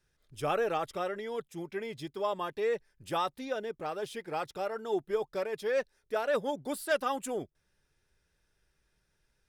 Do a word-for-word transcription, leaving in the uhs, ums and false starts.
જ્યારે રાજકારણીઓ ચૂંટણી જીતવા માટે જાતિ અને પ્રાદેશિક રાજકારણનો ઉપયોગ કરે છે, ત્યારે હું ગુસ્સે થાઉં છું.